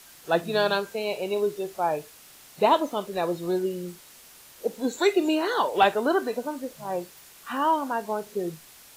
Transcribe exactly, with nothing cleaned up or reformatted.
Like, you know what I'm saying? And it was just like, that was something that was really, it was freaking me out, like a little bit, because I'm just like, how am I going to